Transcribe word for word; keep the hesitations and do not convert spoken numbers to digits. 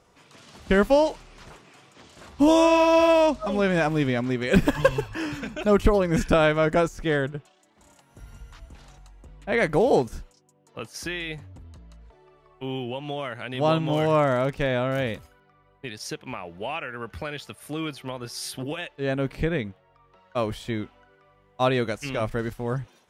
Careful. Oh, I'm leaving it. I'm leaving. I'm leaving it. No trolling this time. I got scared. I got gold. Let's see. Ooh, one more. I need one, one more. more. Okay, all right. Need a sip of my water to replenish the fluids from all this sweat. Yeah, no kidding. Oh, shoot. Audio got scuffed mm. right before.